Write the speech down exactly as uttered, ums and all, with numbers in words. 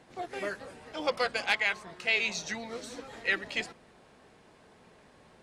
birthday. Birthday. And what birthday? I got it from Kay's Jewelers. Every kiss.